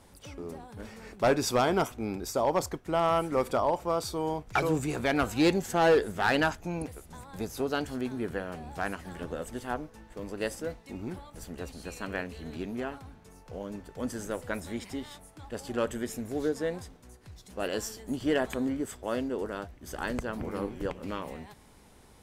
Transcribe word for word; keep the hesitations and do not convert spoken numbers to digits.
Schön, ne? Bald ist Weihnachten. Ist da auch was geplant? Läuft da auch was so? Also wir werden auf jeden Fall Weihnachten, wird so sein von wegen, wir werden Weihnachten wieder geöffnet haben für unsere Gäste. Mhm. Das, das, das haben wir eigentlich in jedem Jahr. Und uns ist es auch ganz wichtig, dass die Leute wissen, wo wir sind. Weil es nicht jeder hat Familie, Freunde oder ist einsam oder wie auch immer. Und